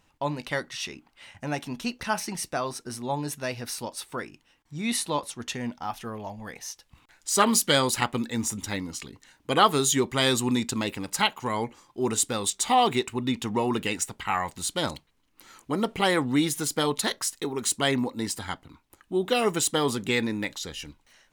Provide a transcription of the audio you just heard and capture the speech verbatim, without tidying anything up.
on the character sheet, and they can keep casting spells as long as they have slots free. Used slots return after a long rest. Some spells happen instantaneously, but others your players will need to make an attack roll, or the spell's target will need to roll against the power of the spell. When the player reads the spell text, it will explain what needs to happen. We'll go over spells again in next session.